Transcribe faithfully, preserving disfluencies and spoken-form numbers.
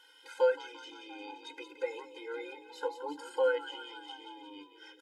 fã de, de, de Big Bang Theory, sou muito fã de, de